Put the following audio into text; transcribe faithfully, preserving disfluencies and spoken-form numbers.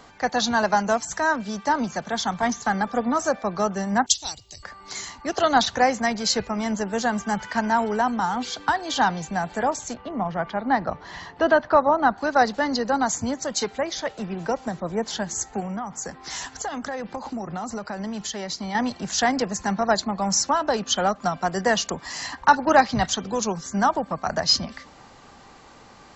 Katarzyna Lewandowska, witam i zapraszam Państwa na prognozę pogody na czwartek. Jutro nasz kraj znajdzie się pomiędzy wyżem z nad kanału La Manche, a niżami z nad Rosji i Morza Czarnego. Dodatkowo napływać będzie do nas nieco cieplejsze i wilgotne powietrze z północy. W całym kraju pochmurno, z lokalnymi przejaśnieniami i wszędzie występować mogą słabe i przelotne opady deszczu, a w górach i na przedgórzu znowu popada śnieg.